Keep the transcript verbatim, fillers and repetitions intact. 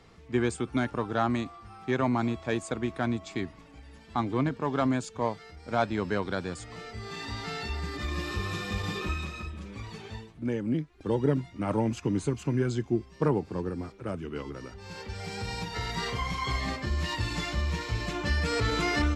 Divesutnoe programi Piromanita i Srbikani Čib. Anglone programesko, Radio Beogradesko. Dnevni program na romskom i srpskom jeziku prvog programa Radio Beograda.